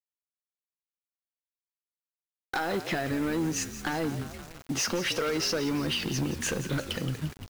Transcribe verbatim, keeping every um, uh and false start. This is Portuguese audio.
Ai, cara, mas... Ai, desconstrói isso aí, o machismo, etcétera.